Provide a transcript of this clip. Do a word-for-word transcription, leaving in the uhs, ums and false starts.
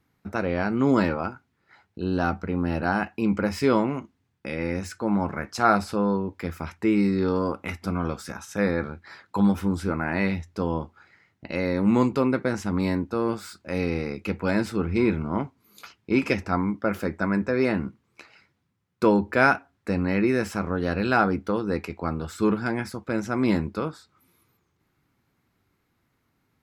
tarea nueva, la primera impresión es como rechazo, qué fastidio, esto no lo sé hacer, cómo funciona esto, eh, un montón de pensamientos eh, que pueden surgir, ¿no? Y que están perfectamente bien. Toca tener y desarrollar el hábito de que cuando surjan esos pensamientos,